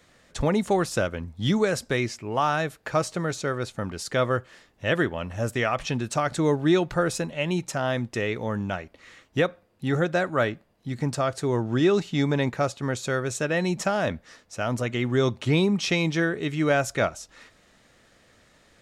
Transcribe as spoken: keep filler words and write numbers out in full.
twenty-four seven, U S-based live customer service from Discover. Everyone has the option to talk to a real person anytime, day or night. Yep, you heard that right. You can talk to a real human in customer service at any time. Sounds like a real game changer if you ask us.